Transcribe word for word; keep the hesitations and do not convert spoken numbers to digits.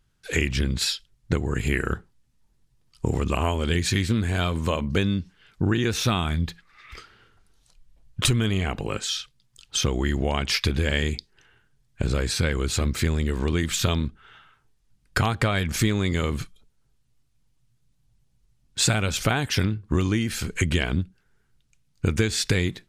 agents that were here over the holiday season have uh, been reassigned to Minneapolis. So we watched today, as I say, with some feeling of relief, some cockeyed feeling of satisfaction, relief again, that this state